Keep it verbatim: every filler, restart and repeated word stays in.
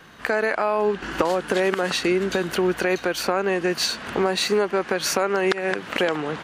care au două, trei mașini pentru trei persoane, deci o mașină pe persoană e prea mult.